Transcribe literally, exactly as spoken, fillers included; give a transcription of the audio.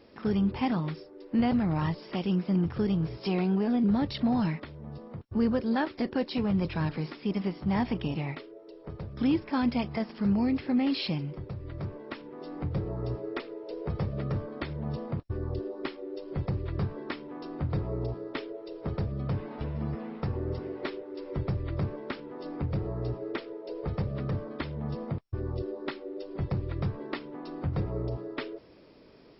including pedals, memorize settings including steering wheel and much more. We would love to put you in the driver's seat of this Navigator. Please contact us for more information.